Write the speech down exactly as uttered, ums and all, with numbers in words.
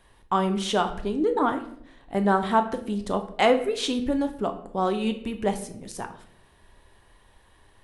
I am sharpening the knife, and I'll have the feet off every sheep in the flock while you'd be blessing yourself."